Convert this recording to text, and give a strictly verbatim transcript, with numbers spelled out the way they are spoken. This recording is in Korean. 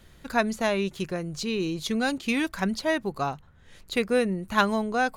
감사의 기관지 중앙기율감찰부가 최근 당원과